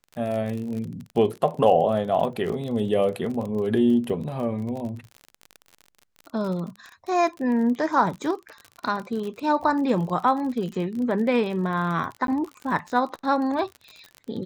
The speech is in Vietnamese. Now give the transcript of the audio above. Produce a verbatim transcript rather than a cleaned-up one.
à, vượt tốc độ này nọ kiểu như bây giờ kiểu mọi người đi chuẩn hơn đúng không? Ờ, thế ừm, tôi hỏi chút, ờ, thì theo quan điểm của ông thì cái vấn đề mà tăng mức phạt giao thông ấy thì